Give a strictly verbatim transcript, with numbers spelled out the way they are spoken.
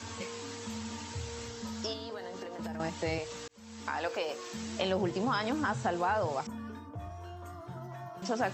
Y bueno, implementaron este, algo que en los últimos años ha salvado bastante. O sea,